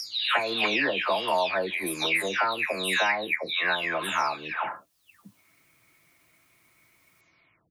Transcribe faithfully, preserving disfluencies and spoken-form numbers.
係每日講我喺屯門嘅三聖街食晏飲下午茶。